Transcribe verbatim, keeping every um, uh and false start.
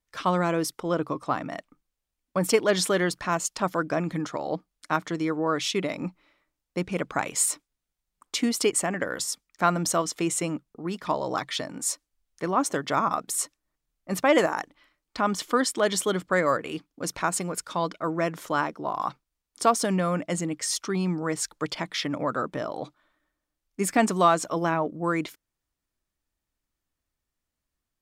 Colorado's political climate. When state legislators passed tougher gun control after the Aurora shooting, they paid a price. Two state senators found themselves facing recall elections. They lost their jobs. In spite of that, Tom's first legislative priority was passing what's called a red flag law. It's also known as an extreme risk protection order bill. These kinds of laws allow worried